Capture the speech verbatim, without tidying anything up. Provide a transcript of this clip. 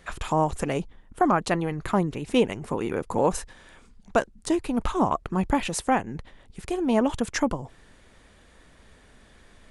laughed heartily, from our genuine kindly feeling for you, of course. But joking apart, my precious friend, you've given me a lot of trouble.